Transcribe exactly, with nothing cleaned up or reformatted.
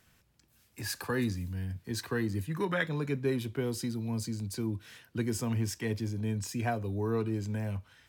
It's crazy, man. It's crazy. If you go back and look at Dave Chappelle season one, season two, look at some of his sketches and then see how the world is now,